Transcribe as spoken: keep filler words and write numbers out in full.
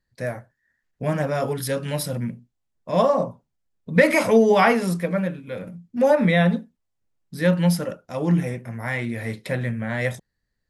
بتاع. وانا بقى اقول زياد نصر م- اه بجح وعايز كمان ال- المهم يعني. زياد نصر اقول هيبقى معايا، هيتكلم معايا،